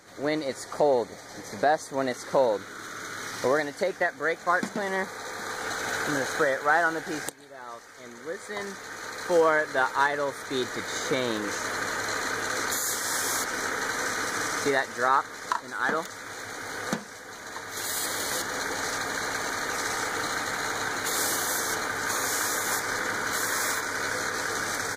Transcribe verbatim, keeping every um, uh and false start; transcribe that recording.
when it's cold. It's best when it's cold. But we're going to take that brake parts cleaner, I'm going to spray it right on the P C V valve and listen for the idle speed to change. See that drop in idle?